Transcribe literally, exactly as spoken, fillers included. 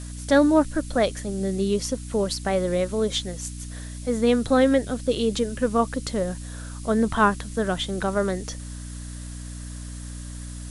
Still more perplexing than the use of force by the revolutionists is the employment of the agent provocateur on the part of the Russian government.